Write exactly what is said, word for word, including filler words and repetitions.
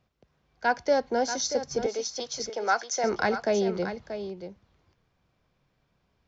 Как ты относишься к террористическим акциям Аль-Каиды?